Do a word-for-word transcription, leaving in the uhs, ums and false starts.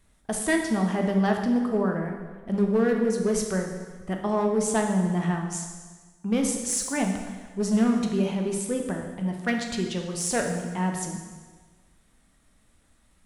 A sentinel had been left in the corridor, and the word was whispered that all was silent in the house. Miss Scrimp was known to be a heavy sleeper, and the French teacher was certainly absent.